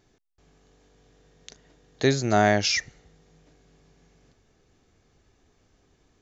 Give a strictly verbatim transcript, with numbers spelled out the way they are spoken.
ты знаешь